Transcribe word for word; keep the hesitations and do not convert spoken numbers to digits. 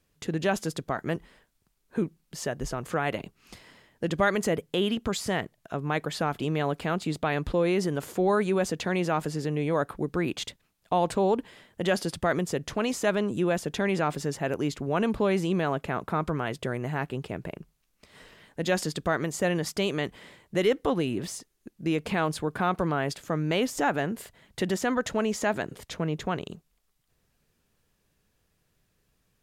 to the Justice Department, who said this on Friday. The department said eighty percent of Microsoft email accounts used by employees in the four U S attorneys' offices in New York were breached. All told, the Justice Department said twenty-seven U S attorneys' offices had at least one employee's email account compromised during the hacking campaign. The Justice Department said in a statement that it believes the accounts were compromised from May seventh to December twenty-seventh, twenty twenty.